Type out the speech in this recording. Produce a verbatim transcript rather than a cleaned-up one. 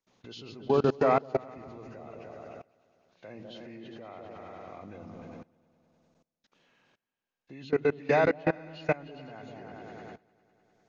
This is the word of God, people of God. Thanks be to God. Amen. These are the Beatitudes found in Matthew.